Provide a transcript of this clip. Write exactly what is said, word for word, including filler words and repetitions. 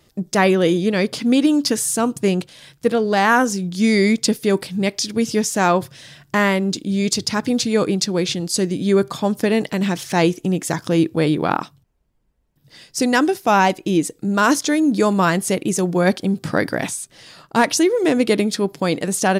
daily, you know, committing to something that allows you to feel connected with yourself and you to tap into your intuition so that you are confident and have faith in exactly where you are. So number five is mastering your mindset is a work in progress. I actually remember getting to a point at the start